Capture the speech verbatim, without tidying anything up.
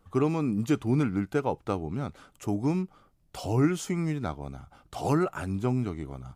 그러면 이제 돈을 넣을 데가 없다 보면 조금 덜 수익률이 나거나 덜 안정적이거나